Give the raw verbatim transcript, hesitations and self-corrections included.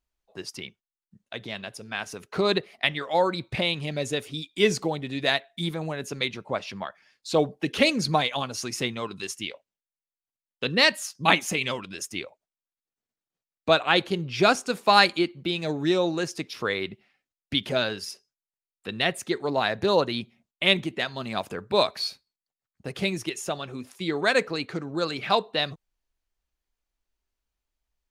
this team. Again, that's a massive could, and you're already paying him as if he is going to do that, even when it's a major question mark. So the Kings might honestly say no to this deal. The Nets might say no to this deal. But I can justify it being a realistic trade because the Nets get reliability and get that money off their books. The Kings get someone who theoretically could really help them.